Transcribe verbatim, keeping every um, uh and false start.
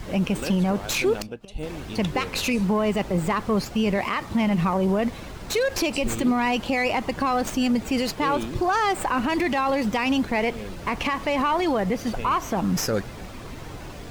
and Casino, two to Backstreet Boys at the Zappos Theater at Planet Hollywood, two tickets to Mariah Carey at the Coliseum at Caesars Palace, plus a one hundred dollars dining credit at Cafe Hollywood. This is awesome. So